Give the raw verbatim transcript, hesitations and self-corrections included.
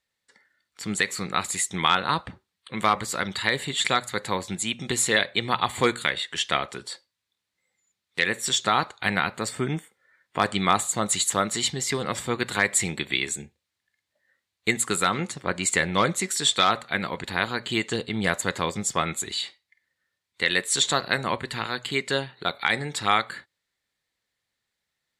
zum sechsundachtzigsten Mal ab und war bis zu einem Teilfehlschlag zweitausendsieben bisher immer erfolgreich gestartet. Der letzte Start einer Atlas fünf war die Mars zwanzig zwanzig Mission aus Folge dreizehn gewesen. Insgesamt war dies der neunzigste Start einer Orbitalrakete im Jahr zweitausendzwanzig. Der letzte Start einer Orbitalrakete lag einen Tag